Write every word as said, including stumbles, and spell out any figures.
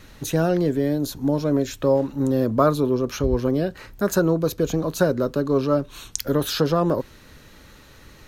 Potencjalnie więc może mieć to bardzo duże przełożenie na ceny ubezpieczeń O C, dlatego że rozszerzamy